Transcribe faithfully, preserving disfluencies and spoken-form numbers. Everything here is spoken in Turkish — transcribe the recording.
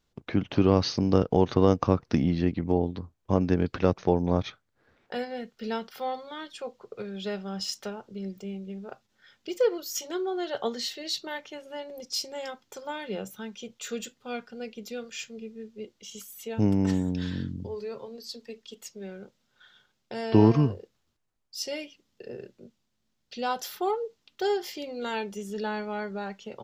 Kültürü aslında ortadan kalktı iyice gibi oldu. Pandemi, platformlar. Evet, platformlar çok e, revaçta bildiğin gibi. Bir de bu sinemaları alışveriş merkezlerinin içine yaptılar ya, sanki çocuk parkına gidiyormuşum gibi bir hissiyat Hmm, oluyor. Onun için pek gitmiyorum. Ee, doğru. şey, e, platformda filmler, diziler var belki.